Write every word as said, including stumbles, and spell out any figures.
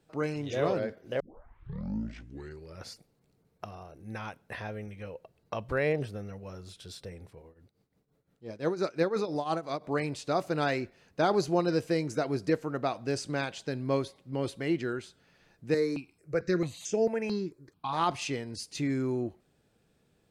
range yeah, run. Right. There was way less uh, not having to go up range than there was just staying forward. Yeah, there was a, there was a lot of up range stuff, and I that was one of the things that was different about this match than most most majors. They but there was so many options to